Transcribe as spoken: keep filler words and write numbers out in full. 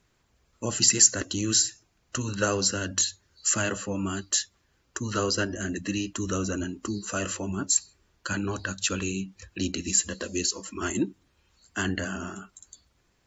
offices that use two thousand file format, two thousand three, two thousand two file formats cannot actually read this database of mine. And uh,